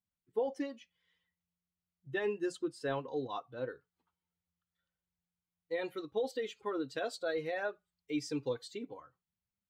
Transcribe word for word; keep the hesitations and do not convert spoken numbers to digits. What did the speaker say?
voltage, then this would sound a lot better. And for the pole station part of the test, I have a simplex T-bar.